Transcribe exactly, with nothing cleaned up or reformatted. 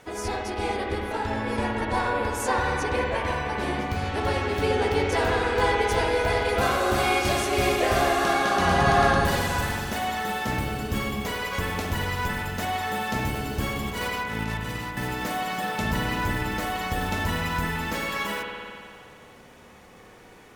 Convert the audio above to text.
It's time to get up and fight. You got the power inside to get back up again. And when you feel like you're done, let me tell you that you've only just begun.